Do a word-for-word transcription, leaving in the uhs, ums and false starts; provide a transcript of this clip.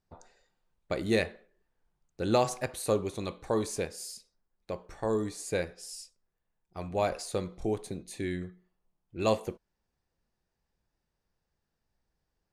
But yeah, the last episode was on the process, the process, and why it's so important to love the